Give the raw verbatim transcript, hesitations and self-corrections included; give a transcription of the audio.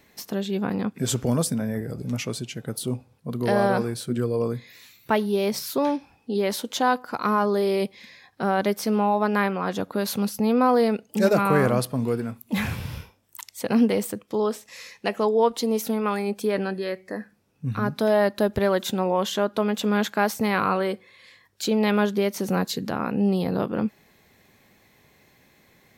istraživanja. Jesu ponosni na njega? Imaš osjećaj kad su odgovarali, e, sudjelovali? Pa jesu, jesu čak, ali uh, recimo ova najmlađa koju smo snimali... Ja da, koji je raspon godina? sedamdeset plus. Dakle, uopće nismo imali niti jedno dijete. Mm-hmm. A to je, to je prilično loše. O tome ćemo još kasnije, ali čim nemaš djece znači da nije dobro.